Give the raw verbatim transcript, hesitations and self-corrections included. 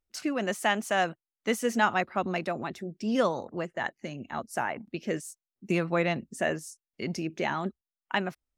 too, in the sense of, this is not my problem. I don't want to deal with that thing outside, because the avoidant says deep down, I'm